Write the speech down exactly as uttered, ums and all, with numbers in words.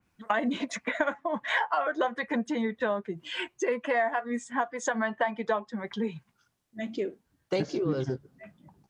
I need to go. I would love to continue talking. Take care. Happy, happy summer, and thank you, Doctor McLean. Thank you. Thank you, Liz.